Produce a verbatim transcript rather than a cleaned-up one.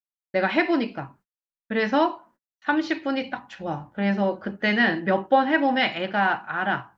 내가 해보니까. 그래서 삼십 분이 딱 좋아. 그래서 그때는 몇 번 해보면 애가 알아.